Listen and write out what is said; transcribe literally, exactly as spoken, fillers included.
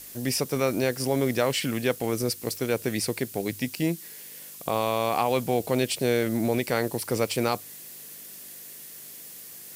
by sa teda nejak zlomili ďalší ľudia, povedzme z prostredia tej vysokej politiky, alebo konečne Monika Jankovská začne na